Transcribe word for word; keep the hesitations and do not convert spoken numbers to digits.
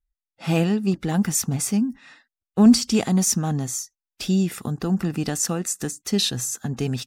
hell wie blankes Messing, und die eines Mannes, tief und dunkel wie das Holz des Tisches, an dem ich